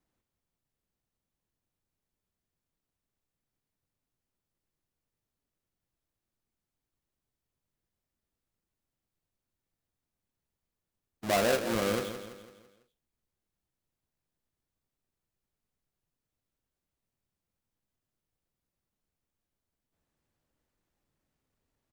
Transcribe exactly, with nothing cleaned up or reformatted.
Vale, no es.